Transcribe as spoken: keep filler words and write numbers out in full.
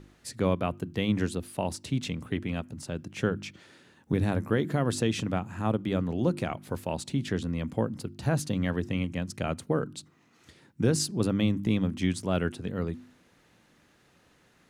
weeks ago about the dangers of false teaching creeping up inside the church. We'd had a great conversation about how to be on the lookout for false teachers and the importance of testing everything against God's words. This was a main theme of Jude's letter to the early